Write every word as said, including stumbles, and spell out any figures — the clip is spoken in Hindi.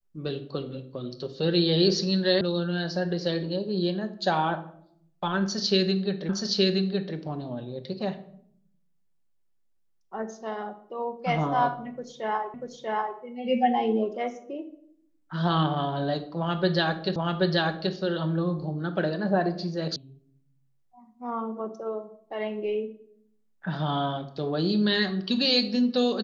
बिल्कुल बिल्कुल, तो फिर यही सीन रहे, लोगों ने ऐसा डिसाइड किया कि ये ना चार पाँच से छह दिन की ट्रिप से छह दिन की ट्रिप होने वाली है, ठीक है। अच्छा, तो कैसा हाँ आपने कुछ आइटिनरी बनाई है क्या इसकी? हाँ हाँ, लाइक वहां पे जाके फिर हम लोगों को घूमना पड़ेगा ना सारी चीजें। हाँ, वो तो करेंगे ही। हाँ तो वही मैं, क्योंकि एक दिन तो